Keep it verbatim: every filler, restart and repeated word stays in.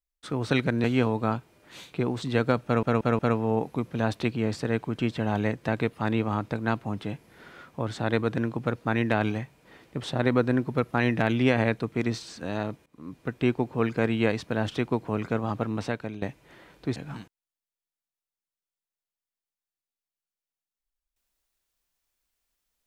Social करने ये होगा कि उस जगह पर पर, पर, पर वो कोई प्लास्टिक या इस तरह कोई चीज़ चढ़ा ले ताकि पानी वहाँ तक ना पहुँचे, और सारे बदन के ऊपर पानी डाल ले। जब सारे बदन के ऊपर पानी डाल लिया है तो फिर इस पट्टी को खोलकर या इस प्लास्टिक को खोलकर वहाँ पर मसा कर ले तो इस जगह